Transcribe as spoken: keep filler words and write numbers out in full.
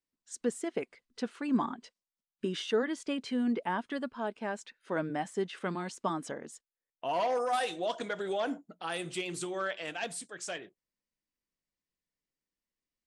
specific to Fremont. Be sure to stay tuned after the podcast for a message from our sponsors. All right. Welcome, everyone. I am James Orr, and I'm super excited.